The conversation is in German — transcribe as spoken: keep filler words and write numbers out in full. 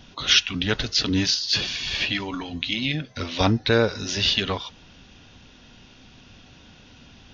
studierte zunächst Philologie, wandte sich jedoch